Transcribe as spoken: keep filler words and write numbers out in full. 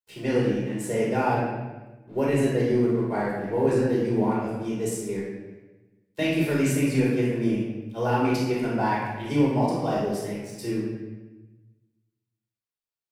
humility and say, God, what is it that you would require of me? What was it that you want of me this year? Thank you for these things you have given me. Allow me to give them back, and he will multiply those things to